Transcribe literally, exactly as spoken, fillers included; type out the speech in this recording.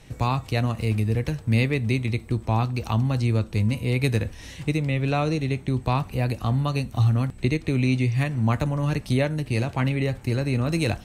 Park යනවා ඒ ගෙදරට. මේ වෙද්දී ඩිටෙක්ටිව් පාක්ගේ අම්මා ජීවත් වෙන්නේ ඒ ගෙදර. ඉතින් මේ වෙලාවේදී ඩිටෙක්ටිව් පාක් එයාගේ අම්මගෙන් අහනවා ඩිටෙක්ටිව් ලී ජී හෑන් මට මොනවා හරි කියන්න කියලා පණිවිඩයක් තියලා තියෙනවද කියලා.